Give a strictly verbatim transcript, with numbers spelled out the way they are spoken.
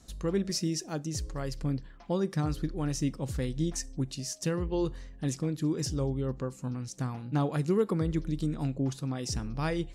Pro-built P Cs at this price point only comes with one S S D of eight gigs, which is terrible and it's going to slow your performance down. Now I do recommend you clicking on customize and buy,